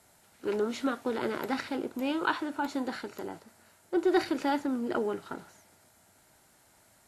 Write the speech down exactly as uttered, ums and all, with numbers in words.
لأنه مش معقول أنا أدخل اثنين وأحذفه عشان أدخل ثلاثة. أنت دخل ثلاثة من الأول وخلاص.